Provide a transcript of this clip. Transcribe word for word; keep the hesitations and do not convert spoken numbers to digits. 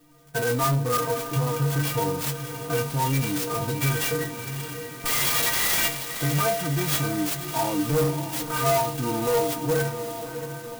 and a number of club officials and employees of the district. In my tradition, although how to lose weight,